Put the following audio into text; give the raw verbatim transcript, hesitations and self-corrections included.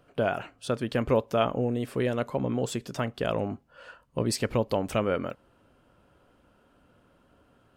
där. Så att vi kan prata, och ni får gärna komma med åsikter och tankar om vad vi ska prata om framöver.